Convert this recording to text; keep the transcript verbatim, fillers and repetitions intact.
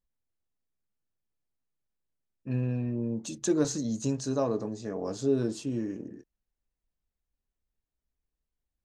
嗯，这这个是已经知道的东西，我是去